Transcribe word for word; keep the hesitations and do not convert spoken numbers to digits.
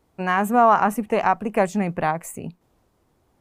nazvala asi v tej aplikačnej praxi.